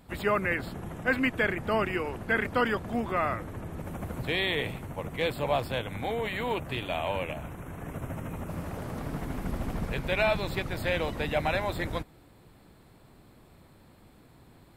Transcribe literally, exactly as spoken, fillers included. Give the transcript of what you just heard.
Misiones, es mi territorio, territorio Cougar. Sí, porque eso va a ser muy útil ahora. Enterado siete cero, te llamaremos en contacto.